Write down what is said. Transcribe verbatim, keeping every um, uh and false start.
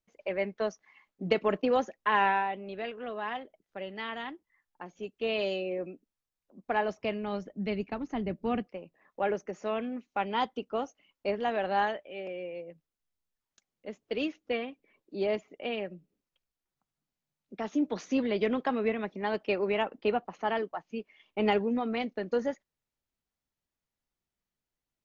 eventos deportivos a nivel global frenaran. Así que para los que nos dedicamos al deporte o a los que son fanáticos, es la verdad, eh, es triste y es eh, casi imposible. Yo nunca me hubiera imaginado que hubiera, que iba a pasar algo así en algún momento. Entonces,